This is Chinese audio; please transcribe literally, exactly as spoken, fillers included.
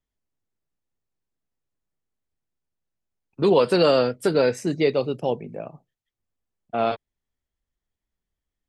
如果这个这个世界都是透明的哦，呃，